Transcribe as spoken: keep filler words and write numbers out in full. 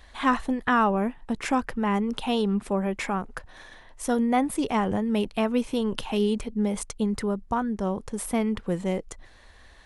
half an hour, a truck man came for her trunk. So Nancy Ellen made everything Kate had missed into a bundle to send with it.